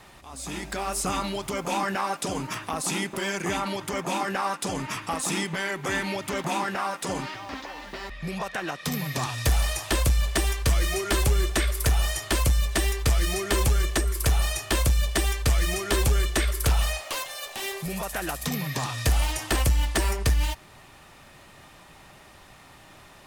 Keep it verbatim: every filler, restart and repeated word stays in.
Así cazamos tu barnatón, así perreamos tu barnatón, así bebemos tu barnatón. Múmbate a la tumba. Ay, mole, wey. Ay, mole, wey. Ay, mole, wey. Múmbate a la tumba.